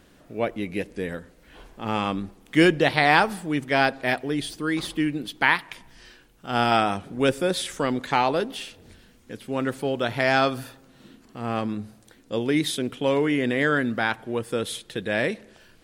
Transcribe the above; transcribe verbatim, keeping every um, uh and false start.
what you get there. Um, good to have. We've got at least three students back uh, with us from college. It's wonderful to have um, Elise and Chloe and Aaron back with us today.